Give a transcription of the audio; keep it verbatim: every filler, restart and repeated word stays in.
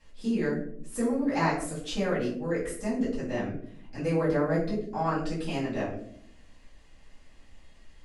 Here, similar acts of charity were extended to them, and they were directed on to Canada.